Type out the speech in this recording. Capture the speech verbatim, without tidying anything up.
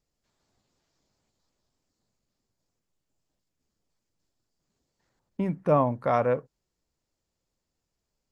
Então, cara,